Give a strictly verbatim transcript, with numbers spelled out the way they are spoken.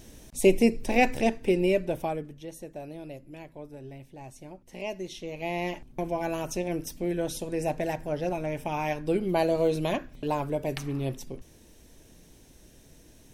C'était très, très pénible de faire le budget cette année, honnêtement, à cause de l'inflation. Très déchirant. On va ralentir un petit peu là, sur les appels à projets dans le F A R deux, malheureusement. L'enveloppe a diminué un petit peu.